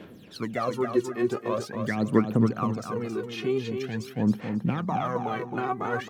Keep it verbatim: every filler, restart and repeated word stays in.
So that God's word gets into us and God's word comes out of us, and we live changed and transformed, not by our might, not by our